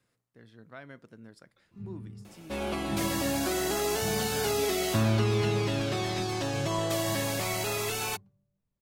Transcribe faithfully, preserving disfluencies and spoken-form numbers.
there's your environment, but then there's like movies, T V.